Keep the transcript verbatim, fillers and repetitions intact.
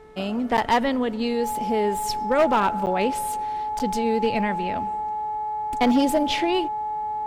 that Evan would use his robot voice to do the interview. And he's intrigued